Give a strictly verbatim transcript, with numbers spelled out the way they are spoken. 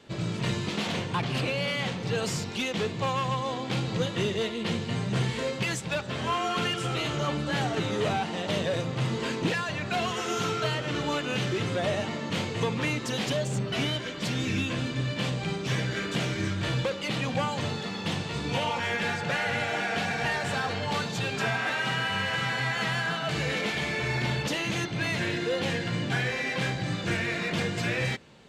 I can't just give it all away. It's the only thing of value I have. Yeah, you know that it wouldn't be fair for me to just give it to you. But if you want, want it as bad as I want you to have it, take it, baby. Baby, baby, take it.